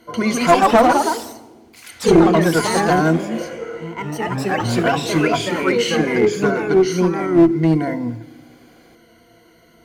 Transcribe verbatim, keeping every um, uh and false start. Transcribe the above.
Please help us to understand and to, and to, and to appreciate the true meaning.